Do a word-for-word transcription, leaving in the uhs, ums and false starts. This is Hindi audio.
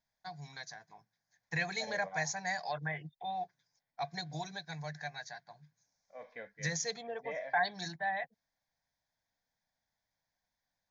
घूमना चाहता हूँ। ट्रेवलिंग मेरा पैशन है और मैं इसको अपने गोल में कन्वर्ट करना चाहता हूँ। Okay okay. जैसे भी मेरे को टाइम मिलता है